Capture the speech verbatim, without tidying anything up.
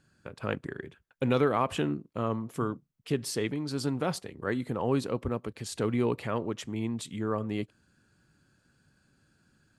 that time period. Another option um, for kids' savings is investing, right? You can always open up a custodial account, which means you're on the